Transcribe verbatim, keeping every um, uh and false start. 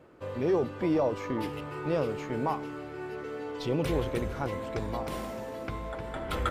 没有必要去那样的去骂。节目做的是给你看的，不是给你骂的。